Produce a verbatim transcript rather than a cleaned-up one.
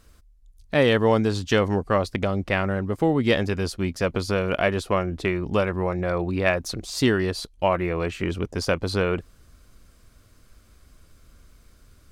Hey everyone, this is Joe from Across the Gun Counter, and before we get into this week's episode, I just wanted to let everyone know we had some serious audio issues with this episode.